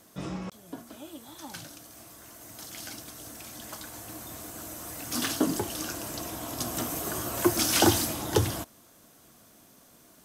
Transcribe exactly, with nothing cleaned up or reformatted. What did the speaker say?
Very nice.